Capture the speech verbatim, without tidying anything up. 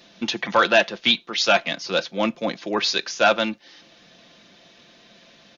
to convert that to feet per second. So that's one point four six seven.